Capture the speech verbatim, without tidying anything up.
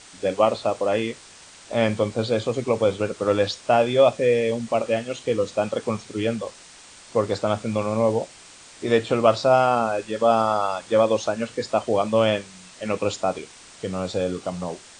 del Barça por ahí. Entonces eso sí que lo puedes ver, pero el estadio hace un par de años que lo están reconstruyendo porque están haciendo uno nuevo y de hecho el Barça lleva, lleva dos años que está jugando en, en otro estadio que no es el Camp Nou.